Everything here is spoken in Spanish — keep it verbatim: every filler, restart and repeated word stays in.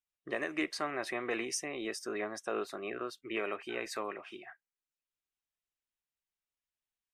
Janet Gibson nació en Belice y estudió en Estados Unidos biología y zoología.